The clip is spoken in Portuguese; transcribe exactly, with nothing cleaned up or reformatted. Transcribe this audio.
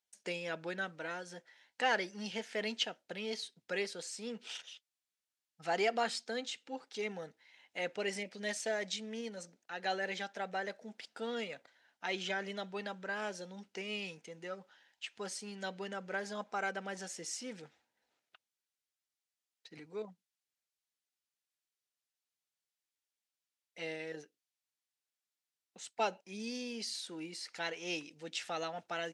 Tem a Boi na Brasa. Cara, em referente a preço preço, assim, varia bastante porque, mano, é, por exemplo, nessa de Minas, a galera já trabalha com picanha. Aí já ali na Boi na Brasa não tem, entendeu? Tipo assim, na Boi na Brasa é uma parada mais acessível. Se ligou? É, os pa... Isso, isso, cara. Ei, vou te falar uma parada